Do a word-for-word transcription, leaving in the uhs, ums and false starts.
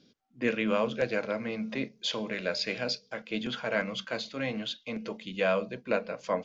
derribaos gallardamente sobre las cejas aquellos jaranos castoreños entoquillados de plata, fanfarrones